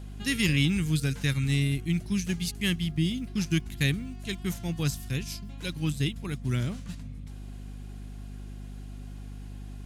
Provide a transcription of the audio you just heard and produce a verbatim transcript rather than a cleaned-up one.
des verrines, vous alternez une couche de biscuit imbibé, une couche de crème, quelques framboises fraîches, de la groseille pour la couleur.